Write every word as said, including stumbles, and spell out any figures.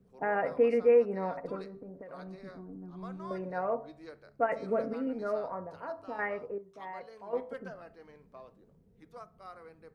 Uh, day to day, you know, those are things that only people in the room really know. But what we know on the outside is that all of the